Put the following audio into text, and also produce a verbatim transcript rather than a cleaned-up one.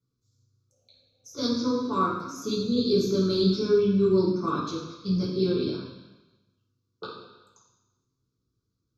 Central Park, Sydney is the major renewal project in the area.